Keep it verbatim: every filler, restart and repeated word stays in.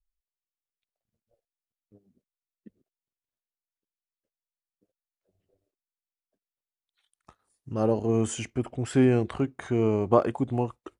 Alors, heu, si je peux te conseiller un truc, heu, bah, écoute, moi